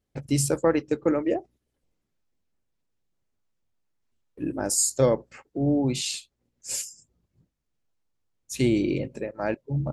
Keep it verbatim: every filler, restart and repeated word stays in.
¿Artista favorito de Colombia? El más top. Uy, sí, entre Maluma.